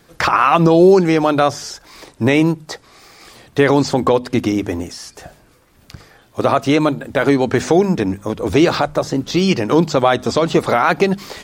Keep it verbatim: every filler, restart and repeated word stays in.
Kanon, wie man das nennt, der uns von Gott gegeben ist. Oder hat jemand darüber befunden? Oder wer hat das entschieden? Und so weiter. Solche Fragen